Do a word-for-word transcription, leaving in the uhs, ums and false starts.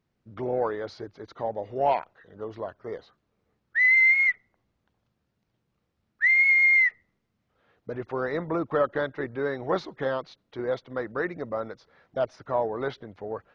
glorious. It's, it's called the whack. It goes like this. But if we're in blue quail country doing whistle counts to estimate breeding abundance, that's the call we're listening for.